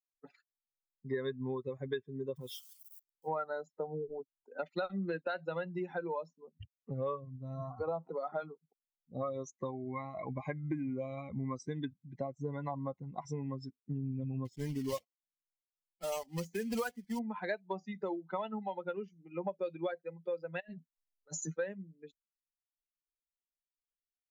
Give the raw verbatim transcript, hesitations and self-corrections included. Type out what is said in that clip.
جامد موت، انا بحب الفيلم ده فشخ. وانا استموت. افلام بتاعت زمان دي حلوه اصلا. اه ده. فكرها بتبقى حلو. اه يا اسطى، و- وبحب الممثلين بت- بتاعت زمان عامة أحسن من الممثل- من الممثلين دلوقتي. آه، الممثلين دلوقتي فيهم حاجات بسيطه، وكمان هم ما كانوش اللي هم بتوع دلوقتي، هم بتوع زمان. بس فاهم مش